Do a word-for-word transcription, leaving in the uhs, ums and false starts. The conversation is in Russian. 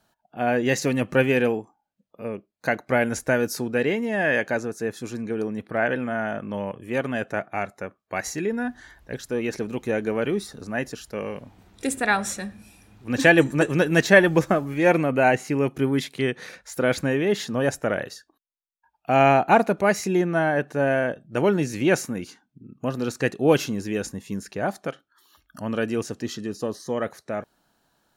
Я сегодня проверил, как правильно ставится ударение, и оказывается, я всю жизнь говорил неправильно, но верно это Арта Пасилина. Так что, если вдруг я оговорюсь, знайте, что... Ты старался. Вначале, в, в начале было верно, да, сила привычки — страшная вещь, но я стараюсь. А Арта Пасилина — это довольно известный, можно даже сказать, очень известный финский автор. Он родился в тысяча девятьсот сорок втором